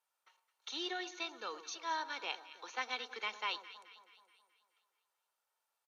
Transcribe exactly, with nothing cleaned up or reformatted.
黄色い線の内側までお下がりください。